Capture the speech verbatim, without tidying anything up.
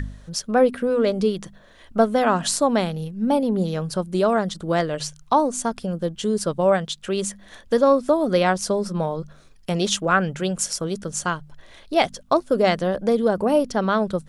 Very cruel indeed, but there are so many, many millions of the orange dwellers, all sucking the juice of orange trees, that although they are so small, and each one drinks so little sap, yet altogether they do a great amount of